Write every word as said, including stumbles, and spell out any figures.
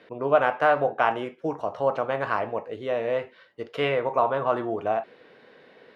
มึงรู้ป่ะนัดถ้าวงการนี้พูดขอโทษแล้วแม่งก็หายหมดไอ้เหี้ยเอ้ยเย็ดเข้พวกเราแม่งฮอลลีวูดแล้ว